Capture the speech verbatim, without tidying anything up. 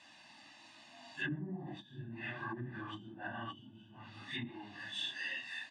The boys in the upper windows of the houses were the people that said,